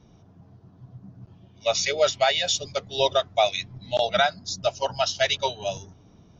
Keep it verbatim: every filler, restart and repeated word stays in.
Les seues baies són de color groc pàl·lid, molt grans, de forma esfèrica oval.